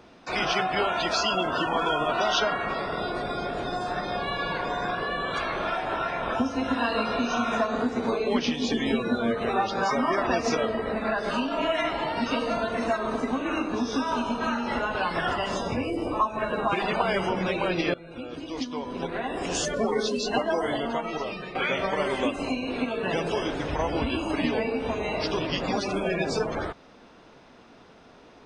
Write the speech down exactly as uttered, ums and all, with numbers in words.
И чемпионки в синем кимоно Наташа. Очень серьезная, конечно, соперница. Принимая во внимание то, что скорость, с которой Накамура, как правило, готовит и проводит прием, что единственный рецепт